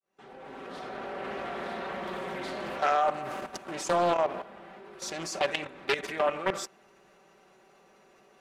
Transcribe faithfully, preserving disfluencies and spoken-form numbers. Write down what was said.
Um, we saw since I think day three onwards,